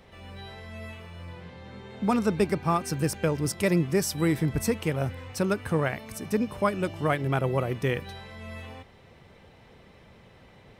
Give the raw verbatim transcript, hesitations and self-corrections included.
One of the bigger parts of this build was getting this roof in particular to look correct. It didn't quite look right no matter what I did.